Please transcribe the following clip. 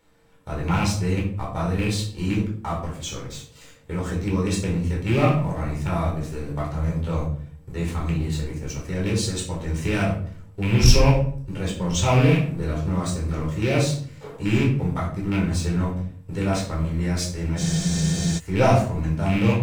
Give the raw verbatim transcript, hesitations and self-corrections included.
además de a padres y a profesores. El objetivo de esta iniciativa, organizada desde el Departamento de Familia y Servicios Sociales, es potenciar un uso responsable de las nuevas tecnologías y compartirlo en el seno de las familias de nuestra ciudad, fomentando